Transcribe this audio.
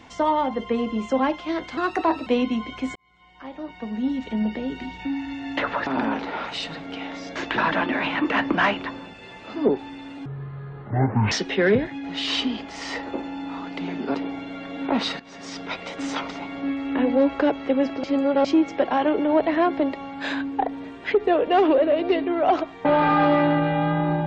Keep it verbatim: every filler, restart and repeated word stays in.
saw the baby, so I can't talk about the baby because I don't believe in the baby. There was blood. I should have guessed. Blood on your hand that night. Who? Superior? The sheets. Oh, dear God. I should have suspected something. I woke up, there was blood on the sheets, but I don't know what happened. I, I don't know what I did wrong.